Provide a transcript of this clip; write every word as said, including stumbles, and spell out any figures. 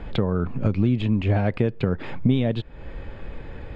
or a Legion jacket, or me, I just